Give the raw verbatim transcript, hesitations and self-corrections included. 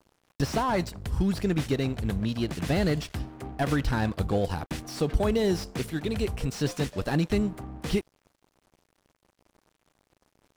decides who's going to be getting an immediate advantage every time a goal happens. So point is, if you're going to get consistent with anything, get